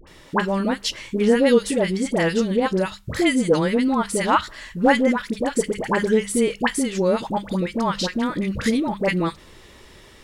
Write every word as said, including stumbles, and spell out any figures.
Avant le match, ils avaient reçu la visite à la genouillère de leur président, événement assez rare. Valdemar Kita s'était adressé à ses joueurs en promettant à chacun une prime en cas de main.